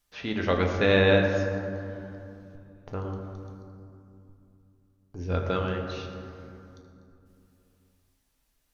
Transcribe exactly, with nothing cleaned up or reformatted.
Filho, joga C S. Então, exatamente.